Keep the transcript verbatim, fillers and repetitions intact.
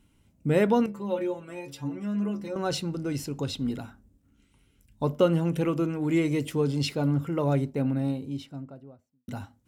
매번 그 어려움에 정면으로 대응하신 분도 있을 것입니다. 어떤 형태로든 우리에게 주어진 시간은 흘러가기 때문에 이 시간까지 왔습니다.